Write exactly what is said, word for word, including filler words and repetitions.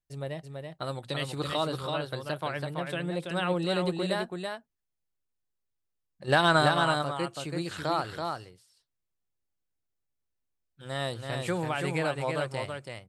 ده انا مقتنعش بيه خالص، موضوع الفلسفه وعلم النفس وعلم الاجتماع والليله دي كلها كلها لا انا لا انا ما اعتقدش بيه خالص. ماشي هنشوفه بعد كده في موضوع تاني.